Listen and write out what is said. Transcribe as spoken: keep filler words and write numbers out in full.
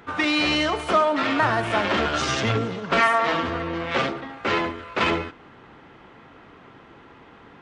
Feel so nice, I get chills.